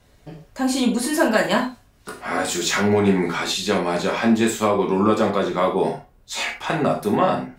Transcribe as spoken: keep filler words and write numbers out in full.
당신이 무슨 상관이야? 아주 장모님 가시자마자 한재수하고 롤러장까지 가고 살판 났더만.